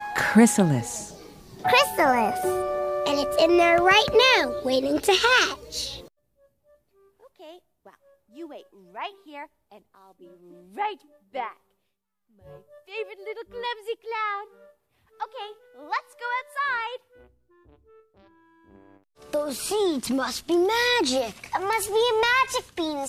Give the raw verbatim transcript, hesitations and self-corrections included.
Chrysalis. Chrysalis. And it's in there right now, waiting to hatch. Okay, well, you wait right here, and I'll be right back. My favorite little clumsy clown. Okay, let's go outside. Those seeds must be magic. It must be a magic bean